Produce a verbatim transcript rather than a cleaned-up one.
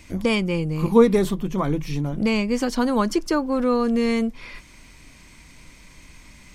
네네네. 그거에 대해서도 좀 알려주시나요? 네. 그래서 저는 원칙적으로는